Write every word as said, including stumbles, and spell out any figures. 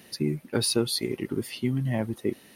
associated with human habitation.